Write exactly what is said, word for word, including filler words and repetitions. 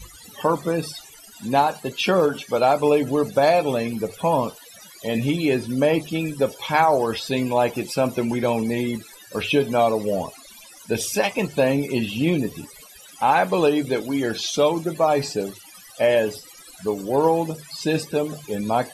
purpose, not the church, but I believe we're battling the punk, and he is making the power seem like it's something we don't need or should not have want. The second thing is unity. I believe that we are so divisive as the world system, in my